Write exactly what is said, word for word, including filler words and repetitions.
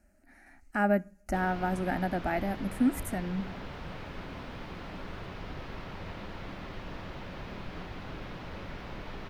Aber da war sogar einer dabei, der hat mit fünfzehn